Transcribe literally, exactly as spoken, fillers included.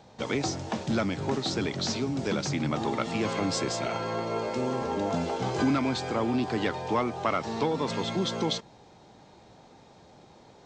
Esta vez, la mejor selección de la cinematografía francesa. Una muestra única y actual para todos los gustos.